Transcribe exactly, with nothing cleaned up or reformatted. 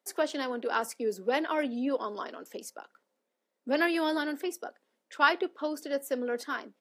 This question I want to ask you is, when are you online on Facebook? When are you online on Facebook? Try to post it at similar time.